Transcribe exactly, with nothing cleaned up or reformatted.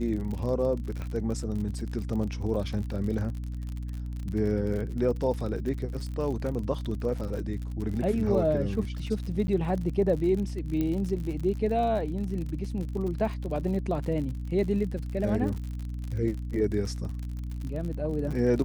مهارة بتحتاج مثلا من ست لتمن شهور عشان تعملها، ليه تقف على ايديك يا اسطى وتعمل ضغط وانت واقف على ايديك ورجليك في الهواء ايوه، كده شفت مش شفت فيديو لحد كده بيمسك بينزل بايديه كده، ينزل بجسمه كله لتحت وبعدين يطلع تاني. هي دي اللي انت بتتكلم عنها؟ ايوه هي هي دي يا اسطى. جامد قوي ده. هي يا دوب